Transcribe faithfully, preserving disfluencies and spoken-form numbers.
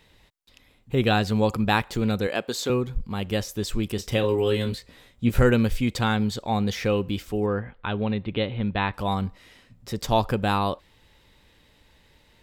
Hey guys, and welcome back to another episode. My guest this week is Taylor Williams. You've heard him a few times on the show before. I wanted to get him back on to talk about